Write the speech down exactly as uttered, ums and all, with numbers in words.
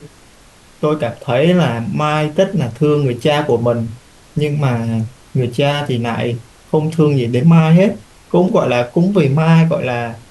Tôi cảm thấy là Mai rất là thương người cha của mình, nhưng mà người cha thì lại không thương gì đến Mai hết, cũng gọi là cũng vì Mai gọi là